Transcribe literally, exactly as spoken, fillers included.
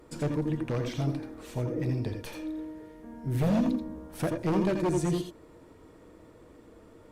Republik Deutschland vollendet. Wie veränderte sich